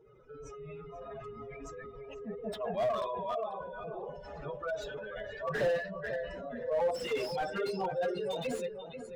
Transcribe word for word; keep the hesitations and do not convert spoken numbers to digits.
Oh, wow. No pressure there. Okay. Okay. Oh, see. My personal